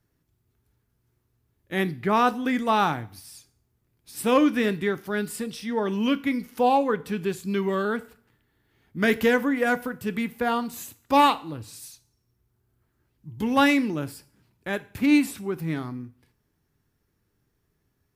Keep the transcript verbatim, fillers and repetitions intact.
and godly lives. So then, dear friends, since you are looking forward to this new earth, make every effort to be found spotless, blameless, at peace with Him,